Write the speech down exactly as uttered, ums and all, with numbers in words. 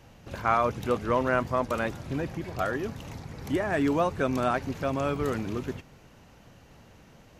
how to build your own ramp pump, and I can they people hire you? Yeah, you're welcome. Uh, I can come over and look at you.